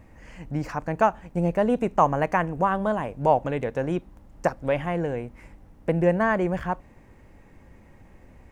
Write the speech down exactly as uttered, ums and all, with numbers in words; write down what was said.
ดีครับกันก็ยังไงก็รีบติดต่อมาแล้วกันว่างเมื่อไหร่บอกมาเลยเดี๋ยวจะรีบจัดไว้ให้เลยเป็นเดือนหน้าดีไหมครับ